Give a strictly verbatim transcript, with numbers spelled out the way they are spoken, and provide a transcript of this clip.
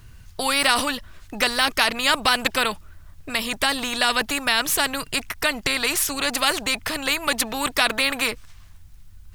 ਓਏ ਰਾਹੁਲ, ਗੱਲਾਂ ਕਰਨੀਆਂ ਬੰਦ ਕਰੋ, ਨਹੀਂ ਤਾਂ ਲੀਲਾਵਤੀ ਮੈਮ ਸਾਨੂੰ ਇੱਕ ਘੰਟੇ ਲਈ ਸੂਰਜ ਵੱਲ ਦੇਖਣ ਲਈ ਮਜਬੂਰ ਕਰ ਦੇਣਗੇ।